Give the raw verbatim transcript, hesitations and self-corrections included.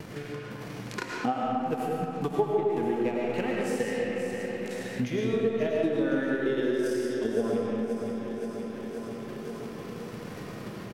Uh, before we get to the recap, can I just say, Jude, as we learned, is a warning.